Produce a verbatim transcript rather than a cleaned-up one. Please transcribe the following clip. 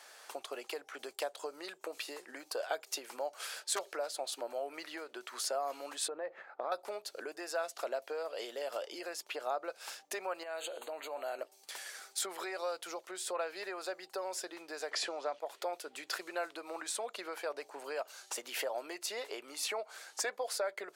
contre lesquels plus de quatre mille pompiers luttent activement sur place en ce moment. Au milieu de tout ça, un Montluçonnais raconte le désastre, la peur et l'air irrespirable. Témoignage dans le journal. S'ouvrir toujours plus sur la ville et aux habitants, c'est l'une des actions importantes du tribunal de Montluçon qui veut faire découvrir ses différents métiers et missions. C'est pour ça que le